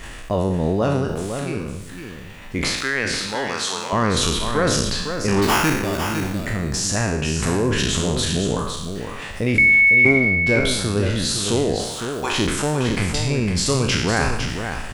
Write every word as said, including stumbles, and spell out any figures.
of malevolent feeling. He experienced moments when Marius was present and was becoming savage and ferocious once more. And he pulled depths of his soul, which had formerly contained so much wrath,